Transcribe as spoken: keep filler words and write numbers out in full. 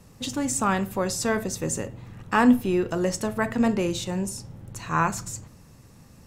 digitally sign for a service visit and view a list of recommendations, tasks,